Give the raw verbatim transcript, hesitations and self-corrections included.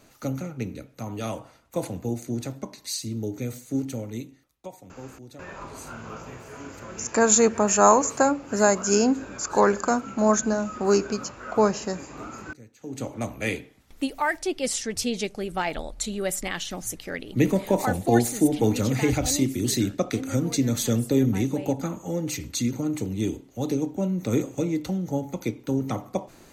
更加令人擔憂。國防部負責北極事務嘅副助理，國防部負責北極事務嘅副助理。Скажи, пожалуйста, за день сколько можно выпить кофе? 嘅操作能力。The Arctic is strategically vital to U S national security. 美國國防部副部長希克斯表示，北極響戰略上對美國國家安全至關重要。我哋嘅軍隊可以通過北極到達北。